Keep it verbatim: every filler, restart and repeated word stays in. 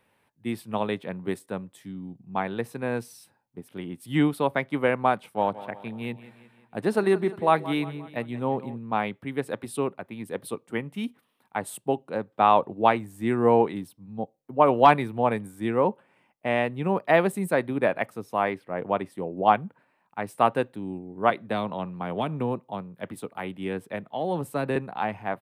this knowledge and wisdom to my listeners. Basically, it's you. So thank you very much for checking in. Uh, just a little bit plug in. And you know, in my previous episode, I think it's episode twenty, I spoke about why zero is more, why one is more than zero. And you know, ever since I do that exercise, right, what is your one? I started to write down on my OneNote on episode ideas, and all of a sudden I have